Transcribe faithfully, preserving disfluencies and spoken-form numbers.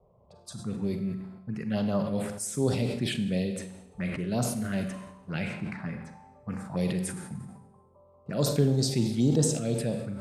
zu beruhigen und in einer oft so hektischen Welt mehr Gelassenheit, Leichtigkeit und Freude zu finden. Die Ausbildung ist für jedes Alter und